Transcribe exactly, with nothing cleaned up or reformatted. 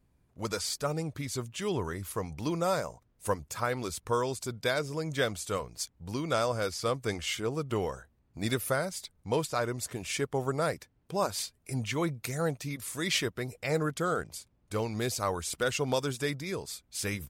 With a stunning piece of jewelry from Blue Nile. From timeless pearls to dazzling gemstones, Blue Nile has something she'll adore. Need it fast? Most items can ship overnight. Plus, enjoy guaranteed free shipping and returns. Don't miss our special Mother's Day deals. Save